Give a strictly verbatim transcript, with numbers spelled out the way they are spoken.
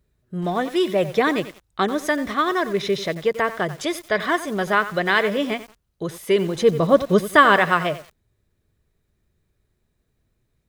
मौलवी वैज्ञानिक अनुसंधान और विशेषज्ञता का जिस तरह से मजाक बना रहे हैं, उससे मुझे बहुत गुस्सा आ रहा है।